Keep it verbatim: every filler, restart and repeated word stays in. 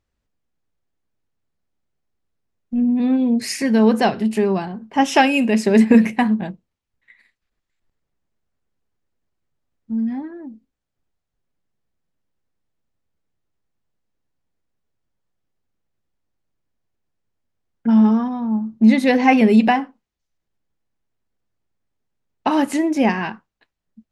嗯，是的，我早就追完了，它上映的时候就看了。嗯，哦，你是觉得他演的一般？哦，真假？